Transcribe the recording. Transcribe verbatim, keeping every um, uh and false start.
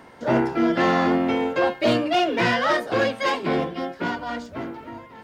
Otthona a pingvinnel az oly fehér, mint havas.